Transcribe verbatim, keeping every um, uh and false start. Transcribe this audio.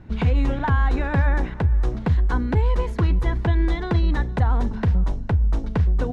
Hey, you liar. I may be sweet, definitely not dumb. The